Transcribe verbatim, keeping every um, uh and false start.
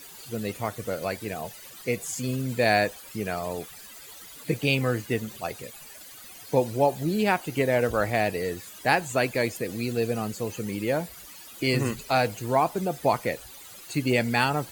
when they talked about, like, you know, it seemed that, you know, the gamers didn't like it. But what we have to get out of our head is that zeitgeist that we live in on social media is mm-hmm. a drop in the bucket to the amount of